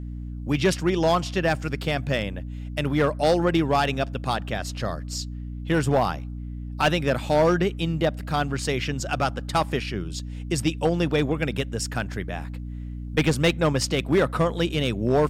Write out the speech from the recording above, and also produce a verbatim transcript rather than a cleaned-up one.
We just relaunched it after the campaign, and we are already riding up the podcast charts. Here's why. I think that hard, in-depth conversations about the tough issues is the only way we're going to get this country back. Because make no mistake, we are currently in a war